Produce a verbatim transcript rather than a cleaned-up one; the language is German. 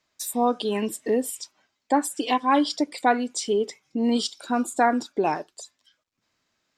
Vorgehens ist, dass die erreichte Qualität nicht konstant bleibt.